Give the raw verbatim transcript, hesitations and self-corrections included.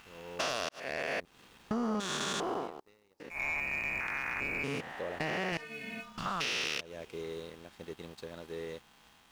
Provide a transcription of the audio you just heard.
todas las ya que la gente tiene muchas ganas de,